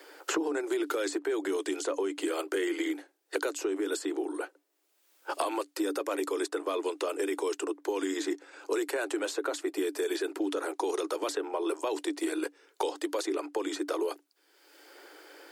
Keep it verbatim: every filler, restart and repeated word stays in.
Suhonen vilkaisi peugeotinsa oikeaan peiliin ja katsoi vielä sivulle. Ammatti- ja taparikollisten valvontaan erikoistunut poliisi oli kääntymässä kasvitieteellisen puutarhan kohdalta vasemmalle vauhtitielle kohti Pasilan poliisitaloa.